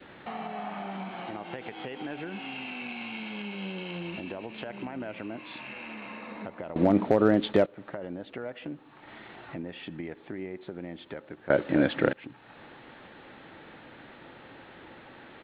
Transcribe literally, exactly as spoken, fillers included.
And I'll take a tape measure and double check my measurements. I've got a one quarter inch depth of cut in this direction, and this should be a three eighths of an inch depth of cut in this direction.